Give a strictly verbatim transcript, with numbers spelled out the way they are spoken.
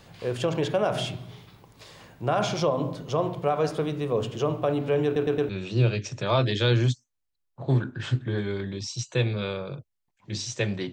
wciąż mieszka na wsi. Nasz rząd, rząd Prawa i Sprawiedliwości, rząd pani premier... vivre, et cetera. Déjà, juste, je trouve le, le système, euh, le système des